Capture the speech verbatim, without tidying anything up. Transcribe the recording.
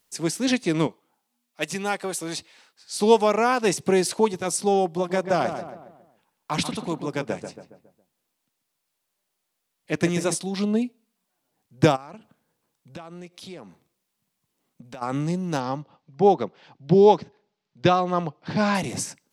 Вы слышите, ну, одинаковое слово. Слово «радость» происходит от слова «благодать». А что такое благодать? Это незаслуженный дар, данный кем? Данный нам Богом. Бог дал нам харис.